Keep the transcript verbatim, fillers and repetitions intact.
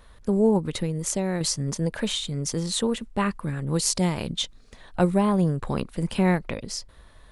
The war between the Saracens and the Christians as a sort of background or stage, a rallying point for the characters.